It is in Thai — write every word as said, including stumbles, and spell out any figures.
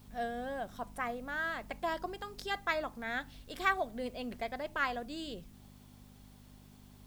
เออขอบใจมากแต่แกก็ไม่ต้องเครียดไปหรอกนะอีกแค่หกเดือนเองเดี๋ยวแกก็ได้ไปแล้วดิ